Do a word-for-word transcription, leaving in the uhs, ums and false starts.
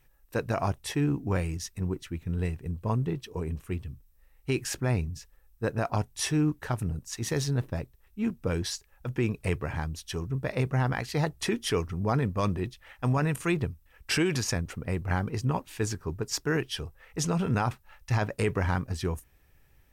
that there are two ways in which we can live, in bondage or in freedom. He explains that there are two covenants. He says, in effect, you boast of being Abraham's children, but Abraham actually had two children, one in bondage and one in freedom. True descent from Abraham is not physical, but spiritual. It's not enough to have Abraham as your